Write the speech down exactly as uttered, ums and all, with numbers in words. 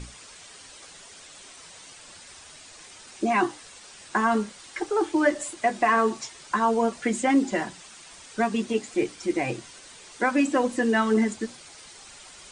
Now, a um, couple of words about our presenter, Ravi Dixit, today. Ravi is also known as the